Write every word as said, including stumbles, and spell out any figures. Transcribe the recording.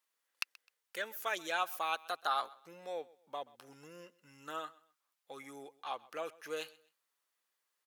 Kemfaya fa tata kumo babunu na oyo ablachuɛ.